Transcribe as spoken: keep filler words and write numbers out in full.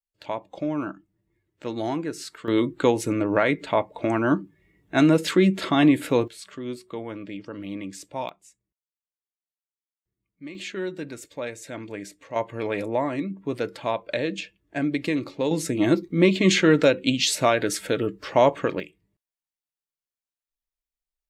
top corner. The longest screw goes in the right top corner, and the three tiny Phillips screws go in the remaining spots. Make sure the display assembly is properly aligned with the top edge and begin closing it, making sure that each side is fitted properly.